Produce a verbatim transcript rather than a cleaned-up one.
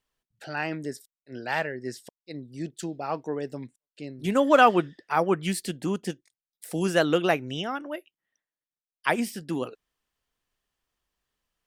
climb this ladder, this fucking YouTube algorithm. Fucking. You know what I would I would used to do to foods that look like neon way? I used to do a